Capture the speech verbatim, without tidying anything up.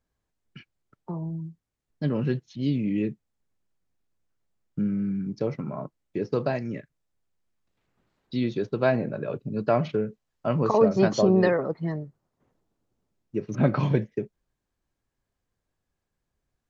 哦，那种是基于嗯叫什么角色扮演，基于角色扮演的聊天。就当时当时我喜高级欢看道听的具，聊天。也不算高级，